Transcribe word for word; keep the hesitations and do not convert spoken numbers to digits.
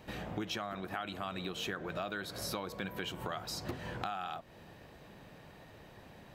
with John, with Howdy Honda. You'll share it with others because it's always beneficial for us. Uh,